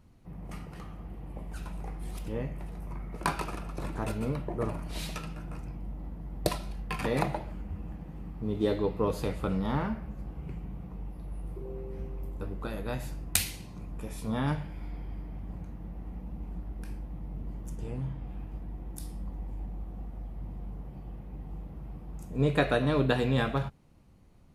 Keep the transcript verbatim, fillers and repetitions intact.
Oke, tekan ini, dorong. Oke, ini dia GoPro tujuh nya. Kita buka ya guys, case nya. Oke, ini katanya udah ini apa?